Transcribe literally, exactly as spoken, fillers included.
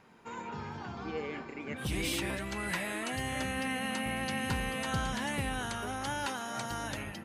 ये शर्म है